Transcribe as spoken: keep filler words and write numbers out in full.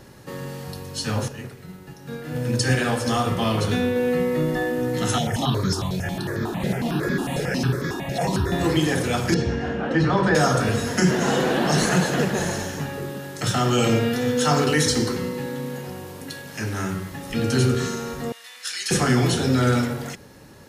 Zelf, ik. In de tweede helft na de pauze, dan gaan we klappen met z'n allen. Ook niet echt raar. Het is wel theater. Dan gaan we, gaan we het licht zoeken. En uh, in de tussen... Geniet ervan, jongens. En, uh,